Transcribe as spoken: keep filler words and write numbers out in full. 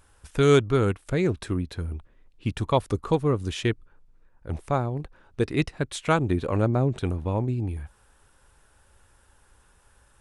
The third bird failed to return. He took off the cover of the ship and found that it had stranded on a mountain of Armenia.